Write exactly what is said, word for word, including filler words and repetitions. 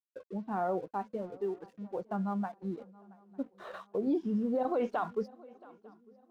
反而我发现我对我的生活相当满意，我一时之间会想不